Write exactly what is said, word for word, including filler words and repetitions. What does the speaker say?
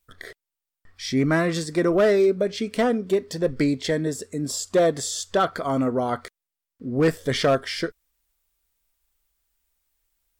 She manages to get away, but she can't get to the beach and is instead stuck on a rock with the shark sh-